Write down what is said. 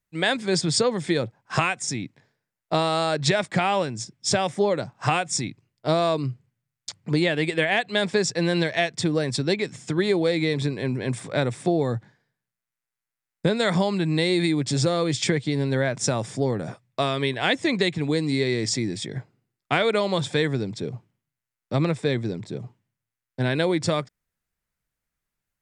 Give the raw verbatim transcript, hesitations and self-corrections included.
Memphis with Silverfield, hot seat. Uh, Jeff Collins, South Florida, hot seat. Um, but yeah, they get they're at Memphis and then they're at Tulane, so they get three away games in, in, in out of four. Then they're home to Navy, which is always tricky, and then they're at South Florida. Uh, I mean, I think they can win the A A C this year. I would almost favor them to. I'm going to favor them to. And I know we talked